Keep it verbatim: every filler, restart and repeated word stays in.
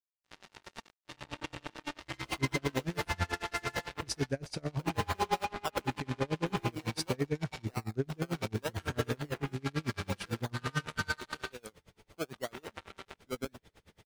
So that's our home. We can go there, we can stay there, we can live there, and we can find anything we need.